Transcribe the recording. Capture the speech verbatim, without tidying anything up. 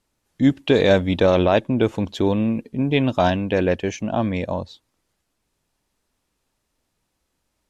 Übte er wieder leitende Funktionen in den Reihen der lettischen Armee aus.